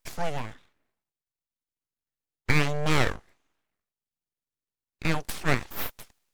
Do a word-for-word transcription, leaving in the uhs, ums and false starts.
Clear. I know. I trust.